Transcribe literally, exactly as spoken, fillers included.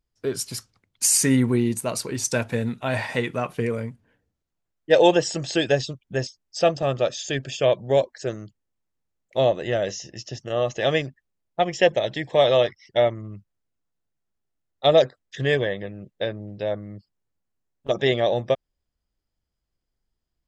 It's just seaweeds. That's what you step in. I hate that feeling. Yeah, or there's some su there's some there's sometimes like super sharp rocks and oh yeah, it's it's just nasty. I mean, having said that, I do quite like um I like canoeing and and um like being out on boat.